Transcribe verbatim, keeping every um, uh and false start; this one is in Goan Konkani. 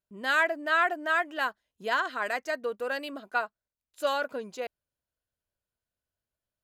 नाड नाड नाडला ह्या हाडाच्या दोतोरांनी म्हाका. चॉर खंयचे!